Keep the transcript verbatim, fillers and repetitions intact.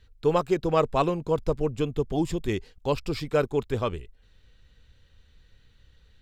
তোমাকে তোমার পালনকর্তা পর্যন্ত পৌঁছতে কষ্ট স্বীকার করতে হবে।